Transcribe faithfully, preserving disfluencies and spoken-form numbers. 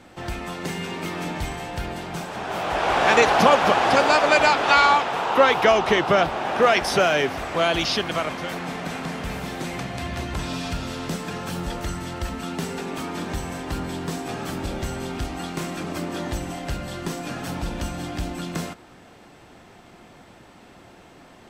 And it's Pogba to level it up now. Great goalkeeper, great save. Well, he shouldn't have had a turn.